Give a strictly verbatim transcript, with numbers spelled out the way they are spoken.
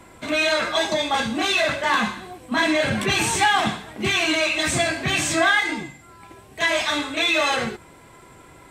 Mayor o kung mag-mayor ka, manerbisyo, dili na servisyon. Kaya ang mayor